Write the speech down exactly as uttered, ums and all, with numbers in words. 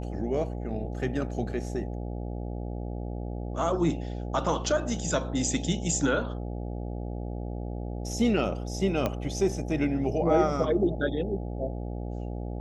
joueurs qui ont très bien progressé. Ah oui. Attends, tu as dit qu'il s'appelle... C'est qui? Isner? Sinner, Sinner. Tu sais, c'était le numéro ouais, un.